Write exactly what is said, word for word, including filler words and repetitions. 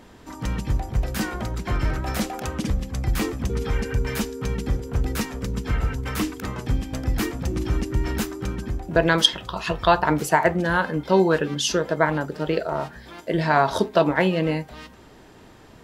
برنامج حلقات عم بيساعدنا نطور المشروع تبعنا بطريقة لها خطة معينة